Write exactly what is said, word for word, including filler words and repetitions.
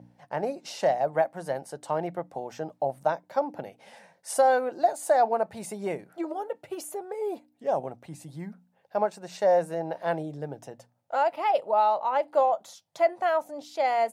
and each share represents a tiny proportion of that company. So let's say I want a piece of you. You want a piece of me? Yeah, I want a piece of you. How much are the shares in Annie Limited? Okay, well, I've got ten thousand shares